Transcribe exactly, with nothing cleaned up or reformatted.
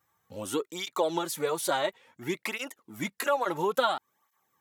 म्हजो e commerce वेवसाय विक्रींत विक्रम अणभवता.